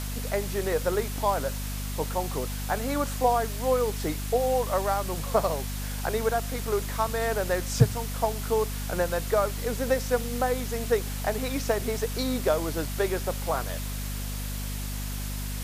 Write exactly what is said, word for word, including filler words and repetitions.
engineer, the lead pilot for Concorde, and he would fly royalty all around the world. And he would have people who would come in and they'd sit on Concorde and then they'd go. It was this amazing thing. And he said his ego was as big as the planet.